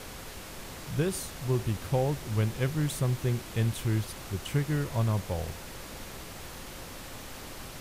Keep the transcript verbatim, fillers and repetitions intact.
This will be called whenever something enters the trigger on our ball.